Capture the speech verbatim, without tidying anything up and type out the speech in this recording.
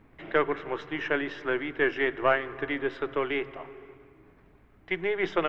Kakor smo slišali, slavite že dvaintrideseto leto. Ti dnevi so